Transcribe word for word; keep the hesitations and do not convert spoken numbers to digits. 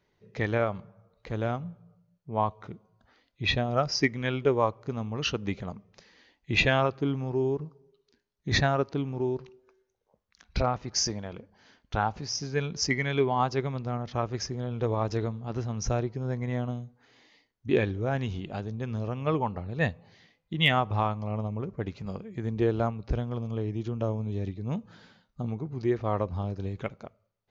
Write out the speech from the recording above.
കലാം കലാം വാക്ക്. ഇഷാറ സിഗ്നലിൻ്റെ വാക്ക് നമ്മൾ ശ്രദ്ധിക്കണം. ഇഷാറത്തുൽ മുറൂർ ഇഷാറത്തുൽ മുറൂർ traffic signal. Traffic signal signal വാചകം എന്താണ്? ട്രാഫിക് സിഗ്നലിൻ്റെ വാചകം അത് സംസാരിക്കുന്നത് എങ്ങനെയാണ്? ബി അൽവാനിഹി, അതിൻ്റെ നിറങ്ങൾ കൊണ്ടാണ് അല്ലേ. ഇനി ആ ഭാഗങ്ങളാണ് നമ്മൾ പഠിക്കുന്നത്. ഇതിൻ്റെ എല്ലാം ഉത്തരങ്ങൾ നിങ്ങൾ എഴുതിയിട്ടുണ്ടാവുമെന്ന് വിചാരിക്കുന്നു. നമുക്ക് പുതിയ പാഠഭാഗത്തിലേക്ക് കടക്കാം.